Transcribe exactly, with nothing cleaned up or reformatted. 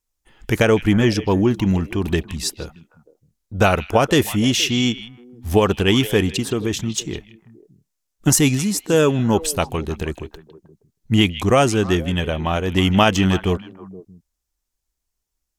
pe care o primești după ultimul tur de pistă. Dar poate fi și vor trăi fericiți o veșnicie. Însă există un obstacol de trecut. Mi-e groază de Vinerea Mare, de imaginile tor